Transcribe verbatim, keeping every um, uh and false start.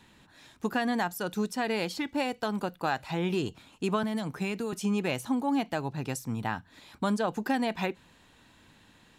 북한은 앞서 두 차례 실패했던 것과 달리 이번에는 궤도 진입에 성공했다고 밝혔습니다. 먼저 북한의 발